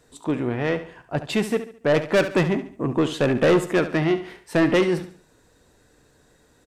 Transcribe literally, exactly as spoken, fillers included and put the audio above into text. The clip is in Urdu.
اس کو جو ہے اچھے سے پیک کرتے ہیں، ان کو سینیٹائز کرتے ہیں. سینیٹائز